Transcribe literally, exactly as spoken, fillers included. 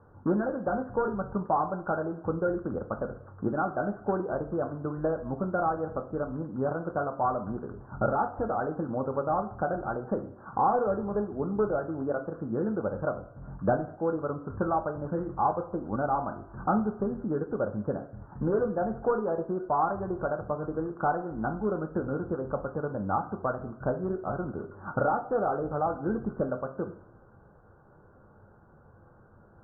இந்நிலையில் தனுஷ்கோடி மற்றும் பாம்பன் கடலில் கொந்தளிப்பு ஏற்பட்டது. இதனால் தனுஷ்கோடி அருகே அமைந்துள்ள முகுந்தராயர் சத்திரம் மீன் இறங்கு தள பாலம் மீது ராட்சத அலைகள் மோதுவதால் கடல் அலைகள் ஆறு அடி முதல் ஒன்பது அடி உயரத்திற்கு எழுந்து வருகிறது. தனுஷ்கோடி வரும் சுற்றுலா பயணிகள் ஆபத்தை உணராமல் அங்கு செல்ஃபி எடுத்து வருகின்றனர். மேலும் தனுஷ்கோடி அருகே பாறையடி கடற்பகுதிகள் கரையில் நங்கூரமிட்டு நிறுத்தி வைக்கப்பட்டிருந்த நாட்டு படகில் கயிறு அருந்து ராட்சத அலைகளால் இழுத்துச் செல்லப்பட்டு